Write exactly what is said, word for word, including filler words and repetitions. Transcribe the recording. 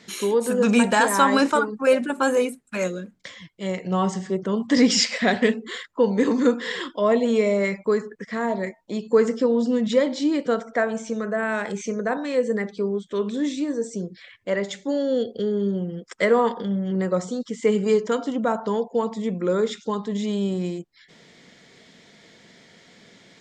Todas Se as duvidar, sua mãe maquiagens. fala com ele pra fazer isso pra ela. É, nossa, eu fiquei tão triste, cara. Comeu meu. Olha, e é coisa. Cara, e coisa que eu uso no dia a dia, tanto que tava em cima da, em cima da mesa, né? Porque eu uso todos os dias, assim. Era tipo um, um- era um um negocinho que servia tanto de batom, quanto de blush, quanto de.